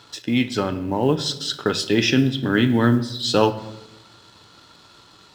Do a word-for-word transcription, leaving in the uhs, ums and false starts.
It feeds on molluscs, crustaceans, marine worms, kelp.